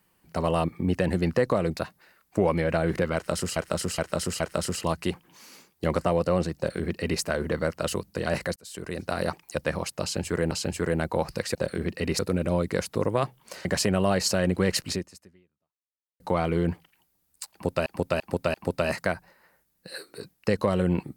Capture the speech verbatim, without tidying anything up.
tavallaan miten hyvin tekoälyntä huomioidaan yhdenvertaisuus, vertaisuus, vertaisuus, vertaisuuslaki, jonka tavoite on sitten edistää yhdenvertaisuutta ja ehkäistä syrjintää ja, ja tehostaa sen syrjinnän, sen syrjinnän kohteeksi ja edistyneiden oikeusturvaa. Eikä siinä laissa ei niin kuin eksplisiittisesti viitata tekoälyyn, mutta, mutta, mutta, mutta ehkä tekoälyn